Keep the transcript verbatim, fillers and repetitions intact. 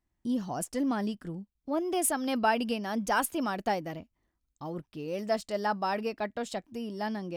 ಈ ಹಾಸ್ಟೆಲ್ ಮಾಲೀಕ್ರು ಒಂದೇ ಸಮ್ನೇ ಬಾಡಿಗೆನ ಜಾಸ್ತಿ ಮಾಡ್ತಾ ಇದಾರೆ, ಅವ್ರ್ ಕೇಳ್ದಷ್ಟೆಲ್ಲ ಬಾಡ್ಗೆ ಕಟ್ಟೋ ಶಕ್ತಿ ಇಲ್ಲ ನಂಗೆ.